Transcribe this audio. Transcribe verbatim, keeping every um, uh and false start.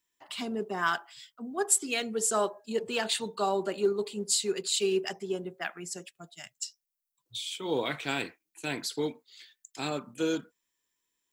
came about, and what's the end result, the actual goal that you're looking to achieve at the end of that research project? Sure. Okay. Thanks. Well, uh, the